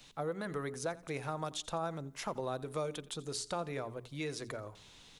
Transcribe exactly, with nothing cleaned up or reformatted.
I remember exactly how much time and trouble I devoted to the study of it years ago.